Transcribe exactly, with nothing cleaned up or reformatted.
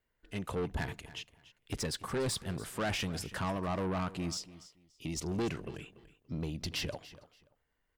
and cold package. It's as crisp and refreshing as the Colorado Rockies. It is literally made to chill.